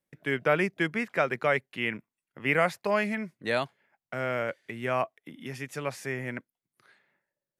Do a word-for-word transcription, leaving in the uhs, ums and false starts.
Tämä liittyy pitkälti kaikkiin virastoihin. Joo. Öö, ja ja sitten sellaisiin